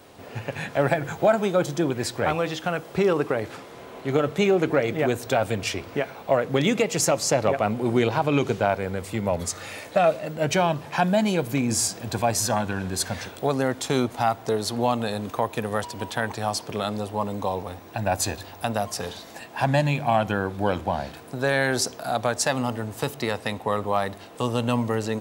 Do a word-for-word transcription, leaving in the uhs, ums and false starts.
Aaron, what are we going to do with this grape? I'm going to just kind of peel the grape. You're going to peel the grape yeah. with Da Vinci? Yeah. All right, well, you get yourself set up yeah. and we'll have a look at that in a few moments. Now, uh, John, how many of these devices are there in this country? Well, there are two, Pat. There's one in Cork University Maternity Hospital and there's one in Galway. And that's it? And that's it. How many are there worldwide? There's about seven hundred fifty, I think, worldwide, though the number is in